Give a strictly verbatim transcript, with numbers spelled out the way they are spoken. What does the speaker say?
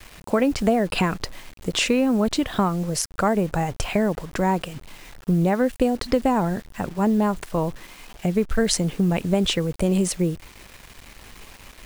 According to their account, the tree on which it hung was guarded by a terrible dragon, who never failed to devour, at one mouthful, every person who might venture within his reach.